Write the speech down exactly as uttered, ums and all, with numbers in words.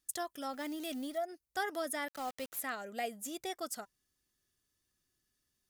Stock लगानीले निरन्तर बजारका अपेक्षाहरूलाई जितेको छ।